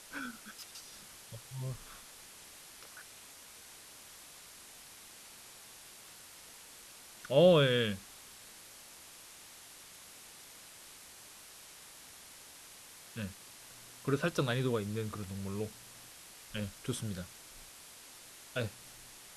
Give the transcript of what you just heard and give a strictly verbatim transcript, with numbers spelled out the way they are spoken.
어. 어, 예. 예. 그래 살짝 난이도가 있는 그런 동물로. 예, 좋습니다. 예.